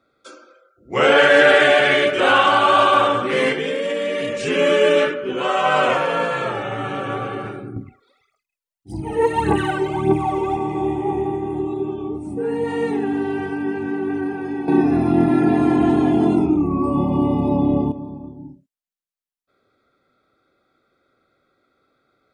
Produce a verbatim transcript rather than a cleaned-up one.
Way down in Egypt land.